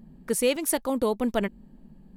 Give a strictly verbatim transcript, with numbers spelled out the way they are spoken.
savings account open பண்ண